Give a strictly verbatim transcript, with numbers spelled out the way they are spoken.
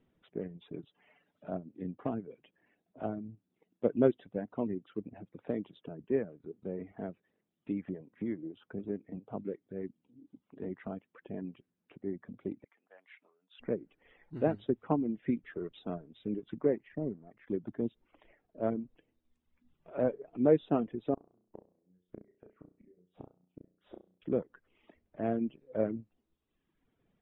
experiences um, in private. Um, but most of their colleagues wouldn't have the faintest idea that they have deviant views, because in, in public they they try to pretend to be completely conventional and straight. Mm-hmm. That's a common feature of science, and it's a great shame, actually, because um, uh, most scientists are look, and um,